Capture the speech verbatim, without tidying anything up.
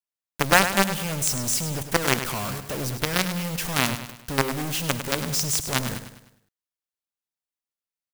The Raphael Hansen seemed a fairy car that was bearing me in triumph through an illusion of brightness and splendor.